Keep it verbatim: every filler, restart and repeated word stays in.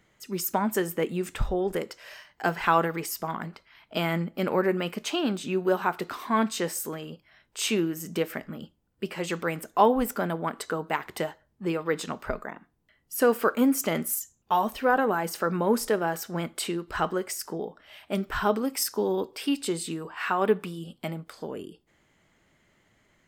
responses that you've told it of how to respond. And in order to make a change, you will have to consciously choose differently because your brain's always going to want to go back to the original program. So for instance, all throughout our lives, for most of us, went to public school, and public school teaches you how to be an employee.